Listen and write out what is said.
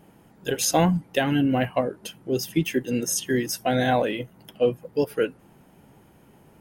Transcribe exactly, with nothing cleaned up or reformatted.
Their song "Down in My Heart" was featured in the series finale of "Wilfred".